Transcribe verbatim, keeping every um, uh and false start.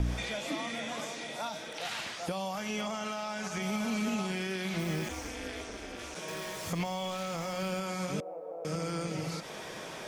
يا أيها العزيز